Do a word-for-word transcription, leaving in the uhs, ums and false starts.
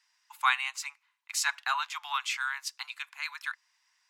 Financing, accept eligible insurance, and you can pay with your